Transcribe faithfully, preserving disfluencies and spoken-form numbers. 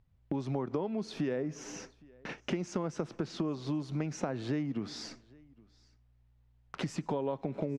Os mordomos fiéis. Quem são essas pessoas? Os mensageiros que se colocam com